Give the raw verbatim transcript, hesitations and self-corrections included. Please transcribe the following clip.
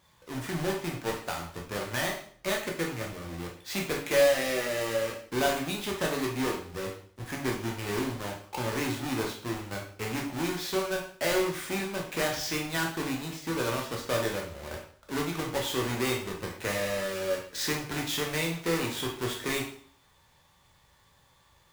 È un film molto importante per me e anche per mia moglie. Sì, perché La rivincita delle bionde, un film del duemilauno con Reese Witherspoon e Luke Wilson, è un film che ha segnato l'inizio della nostra storia d'amore. Lo dico un po' sorridendo perché semplicemente il sottoscritto